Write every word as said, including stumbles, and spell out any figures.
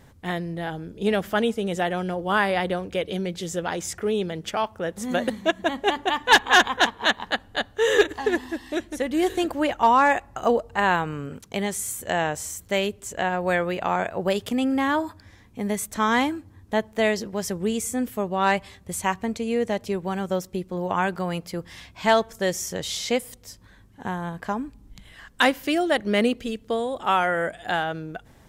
And, um, you know, funny thing is, I don't know why I don't get images of ice cream and chocolates, but... So do you think we are oh, um, in a uh, state uh, where we are awakening now in this time? That there was a reason for why this happened to you, that you're one of those people who are going to help this uh, shift uh, come? I feel that many people are... Um,